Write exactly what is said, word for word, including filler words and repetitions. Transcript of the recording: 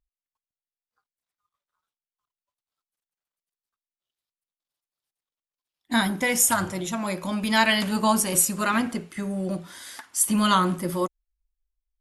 Ah, interessante, diciamo che combinare le due cose è sicuramente più stimolante, forse.